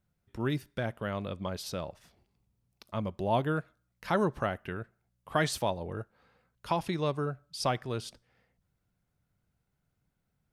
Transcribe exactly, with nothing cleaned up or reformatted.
Brief background of myself. I'm a blogger, chiropractor, Christ follower, coffee lover, cyclist,